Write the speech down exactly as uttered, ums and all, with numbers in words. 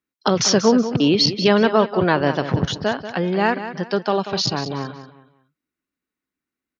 Al segon pis hi ha una balconada de fusta al llarg de tota la façana.